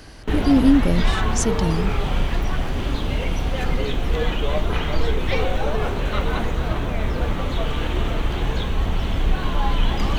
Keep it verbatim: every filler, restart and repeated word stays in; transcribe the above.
In English, sit down.